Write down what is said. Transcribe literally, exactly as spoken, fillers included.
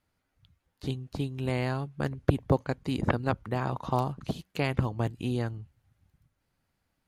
จริง ๆ แล้วมันผิดปกติสำหรับดาวเคราะห์ที่แกนของมันเอียง